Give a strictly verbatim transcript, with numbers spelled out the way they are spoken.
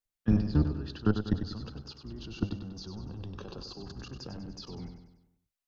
In diesem Bericht wird die gesundheitspolitische Dimension in den Katastrophenschutz einbezogen.